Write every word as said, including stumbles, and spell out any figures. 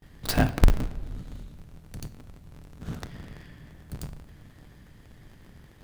tap.